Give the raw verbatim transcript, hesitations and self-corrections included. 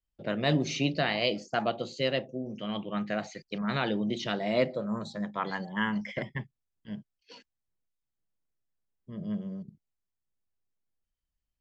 Per me l'uscita è il sabato sera e punto, no? Durante la settimana alle undici a letto, no? Non se ne parla neanche. Mm, mm, mm.